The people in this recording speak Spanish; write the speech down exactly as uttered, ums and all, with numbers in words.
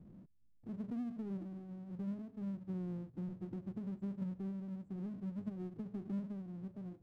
Y que tengo que llamar a como que como que te sientes así, como que demasiado, entonces ahorita estoy como que llamando para